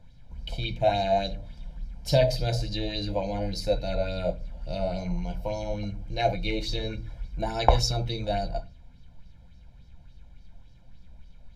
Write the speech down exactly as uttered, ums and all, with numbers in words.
keypad, text messages if I wanted to set that up, um, my phone, navigation. Now I guess something that